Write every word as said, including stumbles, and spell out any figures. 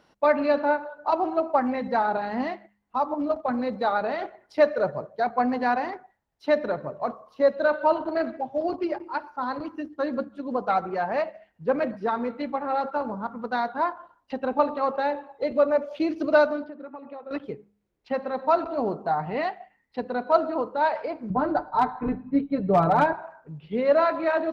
पढ़ लिया था। अब हम लोग पढ़ने जा रहे हैं अब हम लोग पढ़ने जा रहे हैं क्षेत्रफल। क्या पढ़ने जा रहे हैं? क्षेत्रफल। और क्षेत्रफल को मैं बहुत ही आसानी से सभी बच्चों को बता दिया है। जब मैं ज्यामिति पढ़ा रहा था वहां पे बताया था क्षेत्रफल क्या होता है। एक बार मैं फिर से बता दूं क्षेत्रफल क्या होता है। देखिए क्षेत्रफल जो होता है क्षेत्रफल जो होता है एक बंद आकृति के द्वारा घेरा गया जो